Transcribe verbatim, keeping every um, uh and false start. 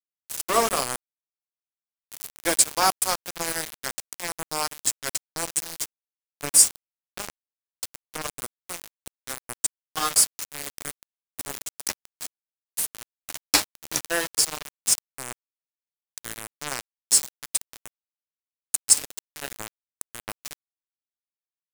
wrote on it. You got your laptop in there, you got your camera on it, you got your monitors. It's